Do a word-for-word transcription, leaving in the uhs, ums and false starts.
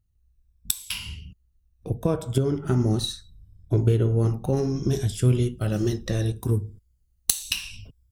Okot John Amos obedo won kom me Acholi Parliamentary Group.